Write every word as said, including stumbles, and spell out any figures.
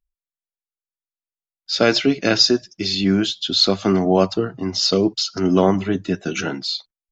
Citric acid is used to soften water in soaps and laundry detergents.